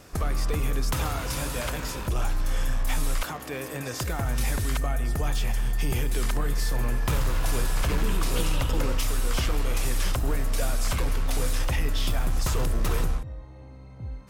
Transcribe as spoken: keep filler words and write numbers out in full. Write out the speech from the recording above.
Bikes, they hit his tires, had that exit block. Helicopter in the sky and everybody watching. He hit the brakes on him, never quit. Never quit. Pull a trigger, shoulder hit, red dot, scope equip, headshot, it's over with.